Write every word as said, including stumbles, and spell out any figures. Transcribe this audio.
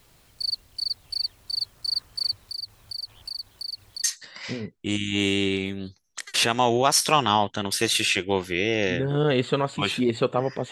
Hum. E chama O Astronauta. Não sei se você chegou a ver. Não, esse eu não Hoje. assisti, esse eu tava